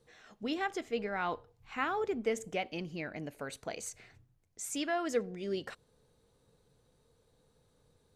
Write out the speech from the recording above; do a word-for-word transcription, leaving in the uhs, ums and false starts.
We have to figure out, how did this get in here in the first place? SIBO is a really